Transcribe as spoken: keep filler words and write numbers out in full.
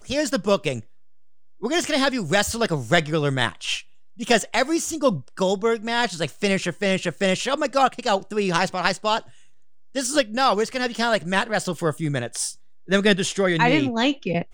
here's the booking. We're just going to have you wrestle like a regular match. Because every single Goldberg match is like finisher, finisher, finisher. Oh my God, kick out three, high spot, high spot. This is like, no, we're just going to have you kind of like mat wrestle for a few minutes. Then we're going to destroy your knee. I didn't like it.